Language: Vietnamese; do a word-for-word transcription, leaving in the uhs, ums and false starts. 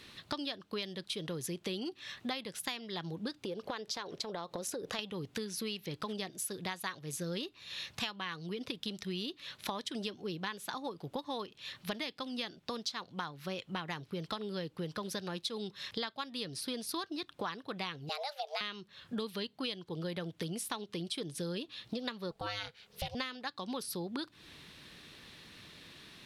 Công nhận quyền được chuyển đổi giới tính, đây được xem là một bước tiến quan trọng, trong đó có sự thay đổi tư duy về công nhận sự đa dạng về giới. Theo bà Nguyễn Thị Kim Thúy, Phó Chủ nhiệm Ủy ban Xã hội của Quốc hội, vấn đề công nhận, tôn trọng, bảo vệ, bảo đảm quyền con người, quyền công dân nói chung là quan điểm xuyên suốt nhất quán của Đảng, Nhà nước Việt Nam đối với quyền của người đồng tính, song tính, chuyển giới. Những năm vừa qua, Việt Nam đã có một số bước